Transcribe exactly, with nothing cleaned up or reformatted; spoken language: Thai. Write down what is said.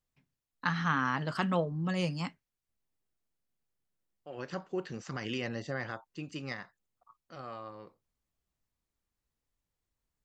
อาหารหรือขนมอะไรอย่างเงี้ยโอ้ถ้าพูดถึงสมัยเรียนเลยใช่ไหมครับจริงๆอ่ะเอ่อ